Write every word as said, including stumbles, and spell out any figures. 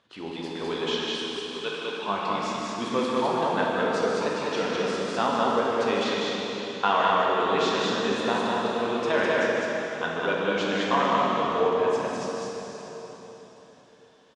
These coalitions, political parties, whose most prominent members are petty journalists of sound reputation. Our coalition is that of the proletariat and the Revolutionary Army of War Peasants.